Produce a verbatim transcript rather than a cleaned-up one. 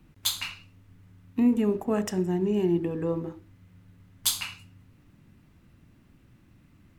Mji mkuu wa Tanzania ni Dodoma.